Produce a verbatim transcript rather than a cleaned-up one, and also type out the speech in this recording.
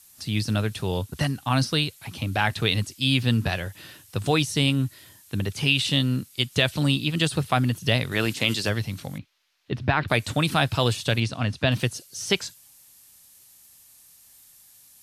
to use another tool. But then honestly, I came back to it and it's even better. The voicing, the meditation, it definitely, even just with five minutes a day, it really changes everything for me. It's backed by twenty-five published studies on its benefits, six